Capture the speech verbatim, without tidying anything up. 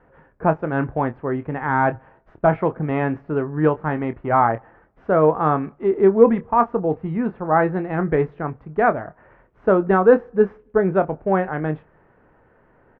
custom endpoints where you can add special commands to the real-time A P I. So um, it, it will be possible to use Horizon and Basejump together. So now this, this brings up a point I mentioned.